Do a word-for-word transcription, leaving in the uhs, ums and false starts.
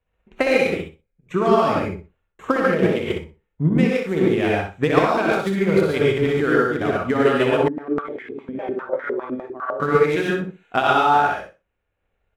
Hey, drawing, printmaking, mixed media, they all have studios so they can your, you know, you already know what creation. Uh,